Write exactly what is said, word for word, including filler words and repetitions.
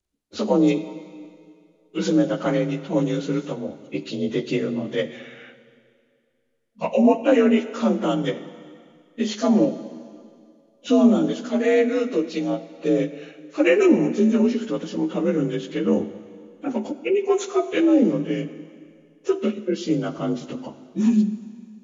そこに薄めたカレーに投入するとも一気にできるので、思ったより簡単で、でしかもそうなんです。カレールーと違って、カレールーも全然美味しくて私も食べるんですけど、なんか小麦粉使ってないので、ちょっとヘルシーな感じとか。